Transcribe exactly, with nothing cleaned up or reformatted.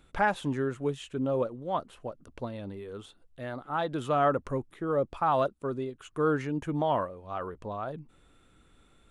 Passengers wish to know at once what the plan is, and I desire to procure a pilot for the excursion tomorrow, I replied.